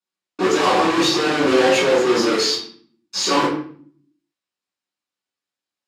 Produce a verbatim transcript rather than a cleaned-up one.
Without understanding the actual physics, some